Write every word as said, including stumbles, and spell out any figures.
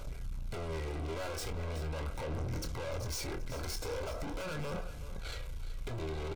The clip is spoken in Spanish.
eh, llegar a ese nivel en el cual puedas decir lo que se te dé la puta gana, eh,